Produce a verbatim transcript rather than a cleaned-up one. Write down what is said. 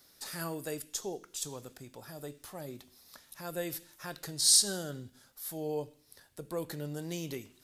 how they've talked to other people, how they prayed, how they've had concern for the broken and the needy.